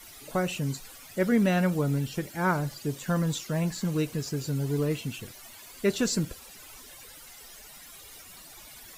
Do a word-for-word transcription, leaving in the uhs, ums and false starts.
questions every man and woman should ask to determine strengths and weaknesses in the relationship. It's just imp-